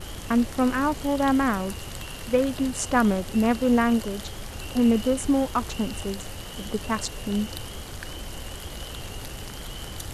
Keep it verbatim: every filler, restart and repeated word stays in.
and from out of their mouths, vaguely stammered in every language, came the dismal utterances of the Caspian.